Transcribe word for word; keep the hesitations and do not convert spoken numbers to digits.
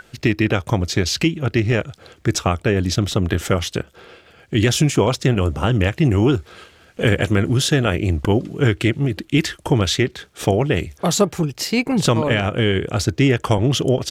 Det er det, der kommer til at ske, og det her betragter jeg ligesom som det første. Jeg synes jo også, det er noget meget mærkeligt noget, at man udsender en bog øh, gennem et, et kommercielt forlag. Og så Politikken. Som er, øh, altså det er kongens ord